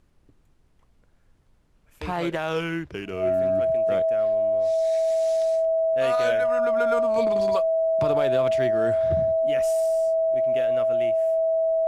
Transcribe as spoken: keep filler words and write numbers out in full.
Payday, payday. I think I can dig right. down one more. There you uh, go. By the way, the other tree grew. Yes, we can get another leaf.